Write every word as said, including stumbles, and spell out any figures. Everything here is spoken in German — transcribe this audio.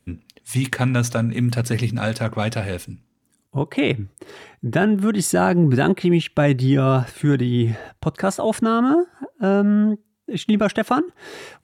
Wie kann das dann im tatsächlichen Alltag weiterhelfen? Okay, dann würde ich sagen, bedanke ich mich bei dir für die Podcast-Aufnahme, ähm, lieber Stefan.